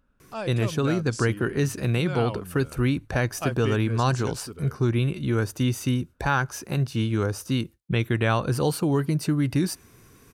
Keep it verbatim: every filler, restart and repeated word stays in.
Initially, the breaker is enabled for three P E G stability modules, including U S D C, P A X, and G U S D. MakerDAO is also working to reduce